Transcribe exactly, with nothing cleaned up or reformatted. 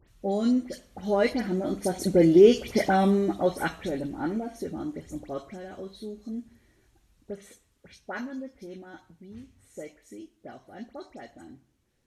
Und heute haben wir uns das überlegt, ähm, aus aktuellem Anlass. Wir waren gestern Brautkleider aussuchen. Das spannende Thema, wie sexy darf ein Brautkleid sein?